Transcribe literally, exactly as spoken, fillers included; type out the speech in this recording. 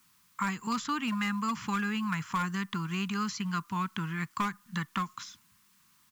I also remember following my father to Radio Singapore to record the talks.